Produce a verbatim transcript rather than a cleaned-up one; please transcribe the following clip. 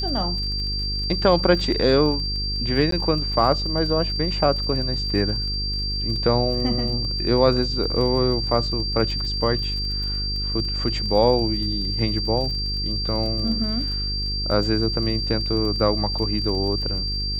não. Então, pra ti, eu de vez em quando faço, mas eu acho bem chato correr na esteira. Então, eu às vezes eu, eu faço, pratico esporte, futebol e handball. Então, uhum. às vezes eu também tento dar uma corrida ou outra.